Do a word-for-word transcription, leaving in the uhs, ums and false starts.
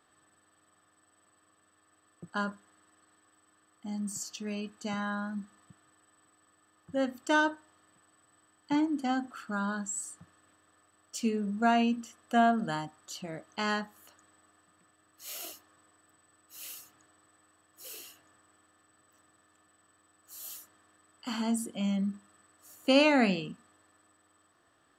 Up and straight down. Lift up and across to write the letter F. As in fairy.